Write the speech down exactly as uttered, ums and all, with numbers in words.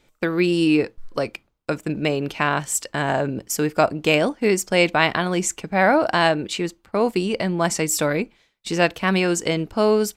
three like of the main cast. Um, so we've got Gail, who's played by Annalise Capero. Um, she was Pro V in West Side Story. She's had cameos in Pose,